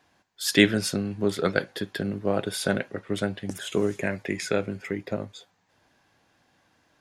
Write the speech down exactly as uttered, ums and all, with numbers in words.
Stevenson was elected to Nevada Senate representing Storey County, serving three terms.